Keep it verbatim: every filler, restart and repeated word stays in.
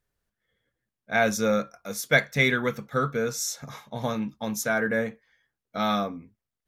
as a, a spectator with a purpose on on Saturday. Um,